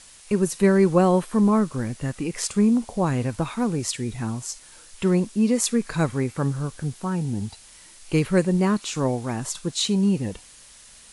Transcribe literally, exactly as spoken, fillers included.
It was very well for Margaret that the extreme quiet of the Harley Street house during Edith's recovery from her confinement gave her the natural rest which she needed.